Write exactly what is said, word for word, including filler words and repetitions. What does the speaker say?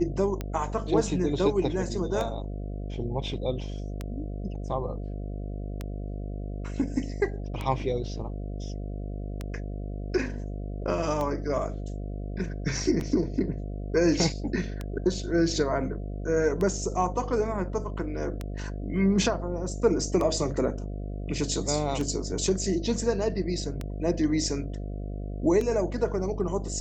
الدوري اعتقد وزن الدوري اللي هزيمه ده في الماتش الألف صعب قوي. فرحان فيه قوي الصراحه. اه ماي جاد. ايش ايش ايش يا معلم. آه بس اعتقد انا هتفق ان مش عارف انا استل استل ارسنال ثلاثه مش تشيلسي. مش تشيلسي تشيلسي ده نادي ريسنت نادي ريسنت والا لو كده كنا ممكن نحط